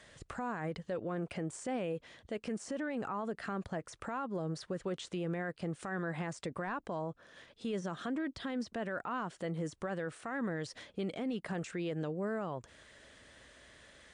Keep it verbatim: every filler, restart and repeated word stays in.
pride that one can say that considering all the complex problems with which the American farmer has to grapple, he is a hundred times better off than his brother farmers in any country in the world.